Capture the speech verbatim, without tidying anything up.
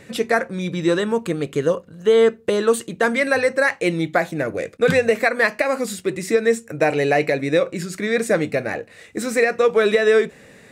checar mi video demo que me quedó de pelos y también la letra en mi página web. No olviden dejarme acá abajo sus peticiones, darle like al video y suscribirse a mi canal. Eso sería todo por el día de hoy.